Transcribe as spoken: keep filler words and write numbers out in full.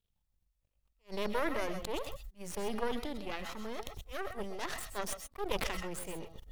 কেলেবৰ দলটোৱে বিজয়ী গ'লটো দিয়াৰ সময়ত তেওঁৰ উল্লাস স্পষ্টকৈ দেখা গৈছিল।